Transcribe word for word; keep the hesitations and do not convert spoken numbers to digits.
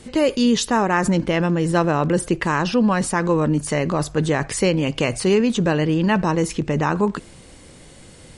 I šta o raznim temama iz ove oblasti kažu, moja sagovornica je gospođa Ksenija Kecojević, balerina, baletski pedagog.